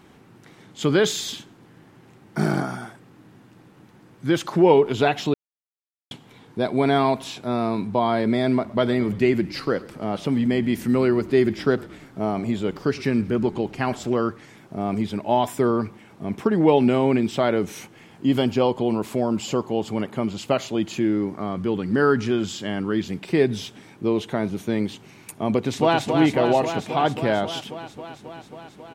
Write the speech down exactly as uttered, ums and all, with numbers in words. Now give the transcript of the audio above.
So this, uh, this quote is actually that went out um, by a man by the name of David Tripp. Uh, some of you may be familiar with David Tripp. Um, he's a Christian biblical counselor. Um, he's an author, um, pretty well known inside of evangelical and reformed circles when it comes especially to uh, building marriages and raising kids, those kinds of things. Um, but this but last, this last week last, I watched last, a podcast. Last, last, last, last, last, last, last.